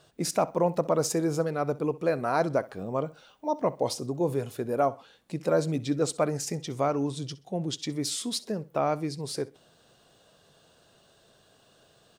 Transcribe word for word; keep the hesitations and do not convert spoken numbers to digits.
está pronta para ser examinada pelo plenário da Câmara uma proposta do governo federal que traz medidas para incentivar o uso de combustíveis sustentáveis no setor.